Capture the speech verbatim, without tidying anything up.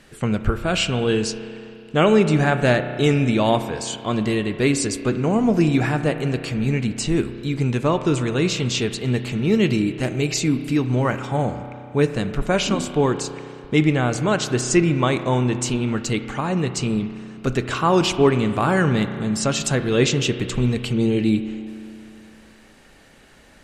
from the professional is not only do you have that in the office on a day-to-day basis, but normally you have that in the community too. You can develop those relationships in the community that makes you feel more at home with them. Professional sports, maybe not as much. The city might own the team or take pride in the team, but the college sporting environment and such a tight relationship between the community